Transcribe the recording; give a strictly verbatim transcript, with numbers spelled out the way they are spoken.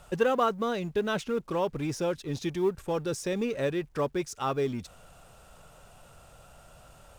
હૈદરાબાદમાં international crop research institute for the semi એરિડ tropics આવેલી છે.